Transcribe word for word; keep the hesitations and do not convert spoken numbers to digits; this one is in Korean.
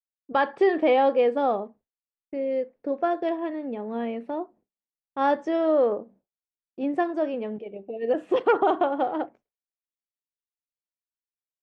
맡은 배역에서 그 도박을 하는 영화에서 아주 인상적인 연기를 보여줬어.